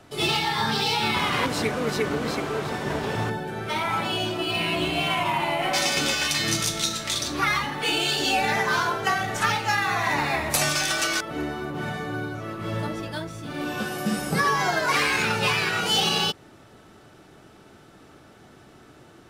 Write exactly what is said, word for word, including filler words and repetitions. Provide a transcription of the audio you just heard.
恭喜恭喜恭喜恭喜 ！Happy New Year! Happy Year of the Tiger! 恭喜恭喜！祝大家新